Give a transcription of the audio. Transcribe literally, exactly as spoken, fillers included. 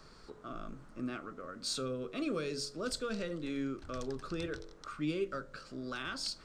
um, in that regard. So anyways, let's go ahead and do, uh, we'll create our, create our class.